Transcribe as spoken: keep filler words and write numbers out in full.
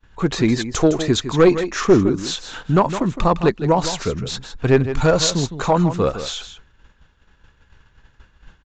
Socrates taught his great truths not from public rostrums, but in personal converse.